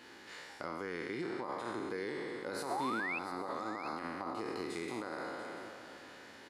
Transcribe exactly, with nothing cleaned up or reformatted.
Về hiệu quả trong thực tế, sau khi mà hàng loạt văn bản nhằm hoàn thiện thể chế trong đảng